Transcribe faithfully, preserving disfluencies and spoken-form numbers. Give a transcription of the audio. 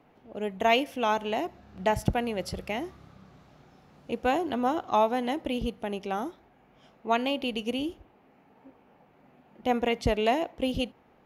ஒரு try ஃப்ளாரில் dust பண்ணி வச்சுருக்கேன். இப்போ நம்ம ஓவனை ப்ரீ ஹீட் பண்ணிக்கலாம். ஒன் எயிட்டி டிகிரி டெம்பரேச்சரில் ப்ரீ ஹீட்